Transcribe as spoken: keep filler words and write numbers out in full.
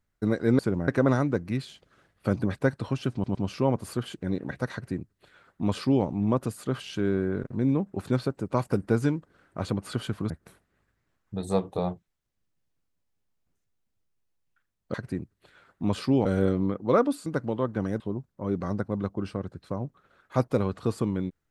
لان لأن اللي معاك كمان عندك جيش، فانت محتاج تخش في م- مشروع ما تصرفش، يعني محتاج حاجتين: مشروع ما تصرفش منه، وفي نفس الوقت تعرف تلتزم عشان ما تصرفش فلوسك. بالظبط اه. حاجتين: مشروع أم، والله بص، عندك موضوع الجمعيات كله، او يبقى عندك مبلغ كل شهر تدفعه، حتى لو اتخصم من